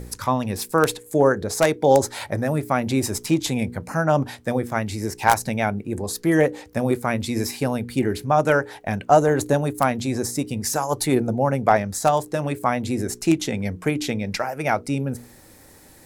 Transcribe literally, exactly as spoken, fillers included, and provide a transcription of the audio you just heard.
calling his first four disciples, and then we find Jesus teaching in Capernaum, then we find Jesus casting out an evil spirit, then we find Jesus healing Peter's mother and others, then we find Jesus seeking solitude in the morning by himself, then we find Jesus teaching and preaching and driving out demons.